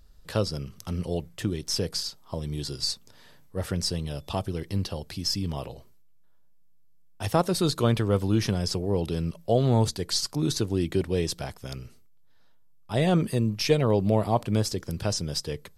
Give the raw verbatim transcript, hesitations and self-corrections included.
cousin on an old two eighty-six Holly Muses, referencing a popular Intel P C model. I thought this was going to revolutionize the world in almost exclusively good ways back then. I am, in general, more optimistic than pessimistic,